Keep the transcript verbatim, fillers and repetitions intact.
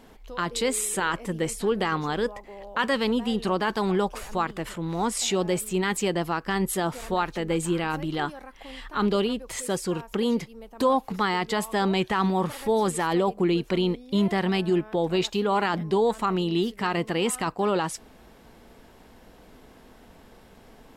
Acest sat, destul de amărât, a devenit dintr-o dată un loc foarte frumos și o destinație de vacanță foarte dezirabilă. Am dorit să surprind tocmai această metamorfoză a locului prin intermediul poveștilor a două familii care trăiesc acolo la